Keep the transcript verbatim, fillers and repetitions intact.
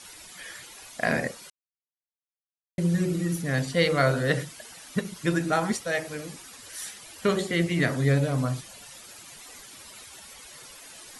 Yani bilirsin yani şey var böyle gıdıklanmış da ayaklarım. Çok şey değil yani uyarı amaç.